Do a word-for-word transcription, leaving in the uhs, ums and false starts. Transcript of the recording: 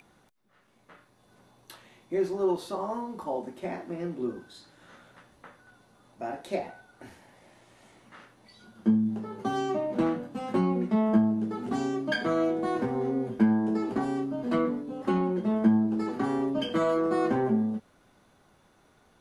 Here's a little song called The Catman Blues, about a cat.